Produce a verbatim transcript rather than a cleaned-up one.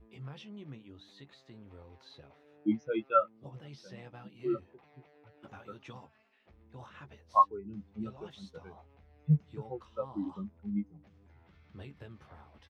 Imagine you meet your sixteen-year-old self. What would they say about you? About your job, your habits, your lifestyle, your car? Make them proud.